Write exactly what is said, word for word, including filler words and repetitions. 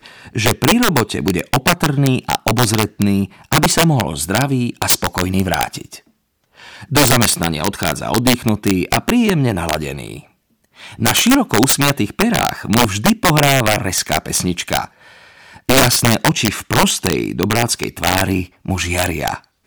že pri robote bude opatrný a obozretný, aby sa mohol zdravý a spokojný vrátiť. Do zamestnania odchádza oddychnutý a príjemne naladený. Na široko usmiatých perách mu vždy pohráva rezká pesnička. Jasné oči v prostej dobráckej tvári mu žiaria.